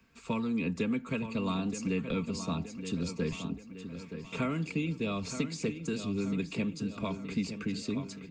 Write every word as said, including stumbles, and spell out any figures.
following a Democratic Alliance-led oversight to the station. Currently, there are six sectors within the Kempton Park Police Precinct,